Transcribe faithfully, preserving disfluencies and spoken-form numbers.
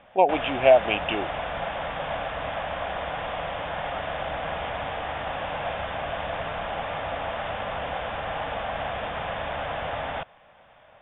What would you have me do?